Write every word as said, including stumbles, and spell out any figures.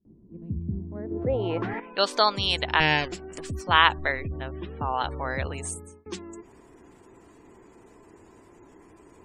for free. You'll still need um, the flat version of Fallout four, at least